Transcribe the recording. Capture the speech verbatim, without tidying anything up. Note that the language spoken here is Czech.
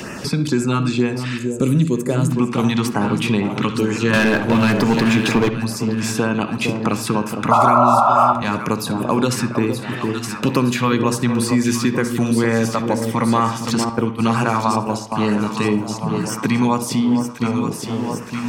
Musím přiznat, že první podcast byl pro mě dost náročný, protože ono je to o tom, že člověk musí se naučit pracovat v programu. Já pracuji v Audacity, potom člověk vlastně musí zjistit, jak funguje ta platforma, přes kterou to nahrává vlastně na ty streamovací, streamovací,